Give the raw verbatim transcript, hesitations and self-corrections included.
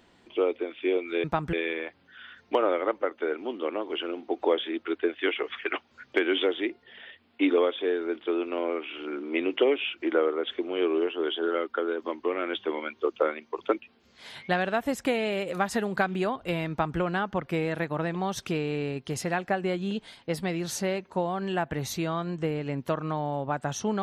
centro de atención de, de bueno, de gran parte del mundo, ¿no? Que suena un poco así pretencioso, pero, pero es así. Y lo va a ser dentro de unos minutos, y la verdad es que muy orgulloso de ser el alcalde de Pamplona en este momento tan importante. La verdad es que va a ser un cambio en Pamplona, porque recordemos que, que ser alcalde allí es medirse con la presión del entorno Batasuna.